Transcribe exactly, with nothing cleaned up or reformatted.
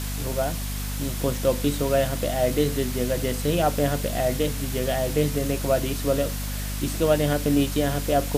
होगा, post office होगा, यहाँ पे एड्रेस दे दीजिएगा। जैसे ही आप यहाँ पे एड्रेस दीजिएगा, एड्रेस देने के बाद इस वाले इसके बाद यहाँ पे नीचे यहाँ पे आपको